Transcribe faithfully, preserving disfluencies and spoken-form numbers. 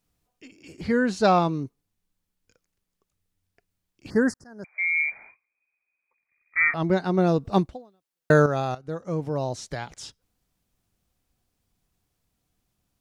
here's um here's Tennessee. I'm gonna I'm gonna I'm pulling up their uh, their overall stats.